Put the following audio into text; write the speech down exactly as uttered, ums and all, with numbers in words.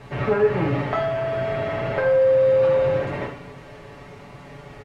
Closing.